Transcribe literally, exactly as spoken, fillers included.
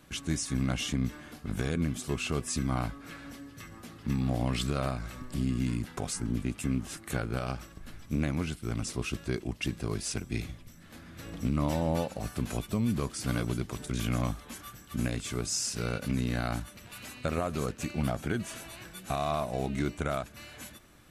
što i svim našim vernim slušalcima možda i poslednji vikend kada ne možete da nas slušate u čitavoj Srbiji. No, o tom potom, dok sve ne bude potvrđeno, neću vas ni ja radovati unapred, a ovog jutra